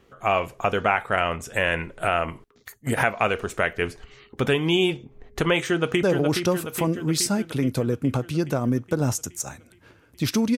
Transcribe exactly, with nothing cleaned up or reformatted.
of other backgrounds and um, have other perspectives. But they need to make sure the people, Der Rohstoff von Recycling-Toilettenpapier damit belastet sein. Die Studie